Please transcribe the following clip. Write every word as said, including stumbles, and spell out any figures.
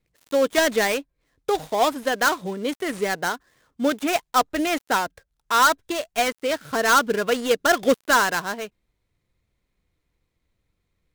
سوچا جائے تو خوف زدہ ہونے سے زیادہ مجھے اپنے ساتھ آپ کے ایسے خراب رویے پر غصہ آ رہا ہے۔